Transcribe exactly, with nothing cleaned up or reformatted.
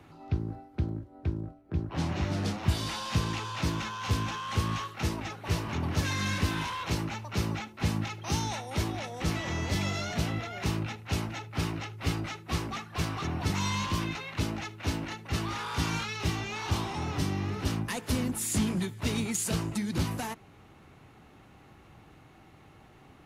Up to the fact